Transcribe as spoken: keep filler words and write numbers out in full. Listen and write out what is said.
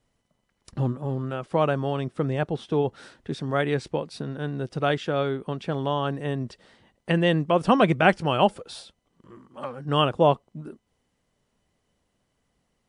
on on uh, Friday morning from the Apple Store, do some radio spots and, and the Today Show on Channel nine. And and then by the time I get back to my office, uh, nine o'clock,